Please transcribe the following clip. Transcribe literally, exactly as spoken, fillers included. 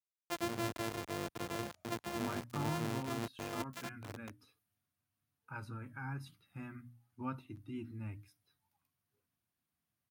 My arm was sharp and red as I asked him what he did next.